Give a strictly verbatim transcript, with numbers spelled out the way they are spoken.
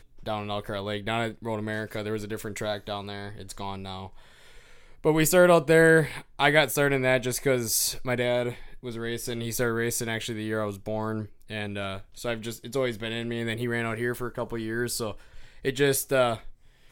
down in Elkhart Lake, down at Road America. There was a different track down there. It's gone now. But we started out there. I got started in that just because my dad was racing. He started racing actually the year I was born. And uh, so I've just, it's always been in me. And then he ran out here for a couple of years. So it just, uh,